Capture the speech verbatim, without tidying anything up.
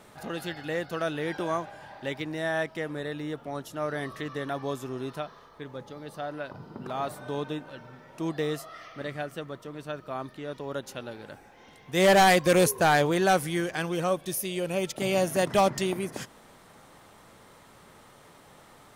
थोड़ी सी डिले, थोड़ा लेट हुआ हूँ, लेकिन यह है कि मेरे लिए पहुँचना और एंट्री देना बहुत ज़रूरी था। फिर बच्चों के साथ लास्ट दो दिन टू डेज़ मेरे ख्याल से बच्चों के साथ काम किया तो और अच्छा लग रहा है। देर आए दुरुस्त आए। We love you and we hope to see you on H K S Z dot T V.